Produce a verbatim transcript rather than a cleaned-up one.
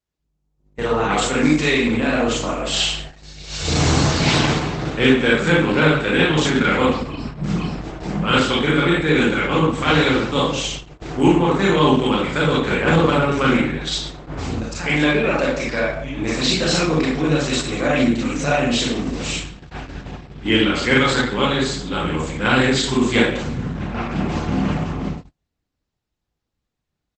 Nos permite eliminar a los faros. En tercer lugar tenemos el dragón. Más concretamente el dragón Fire dos, un mortero automatizado creado para los marines. En la guerra táctica necesitas algo que puedas desplegar y utilizar en segundos. Y en las guerras actuales la velocidad es crucial.